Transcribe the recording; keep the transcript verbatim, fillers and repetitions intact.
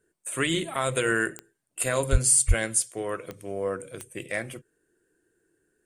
Three other Kelvins transport aboard the "Enterprise"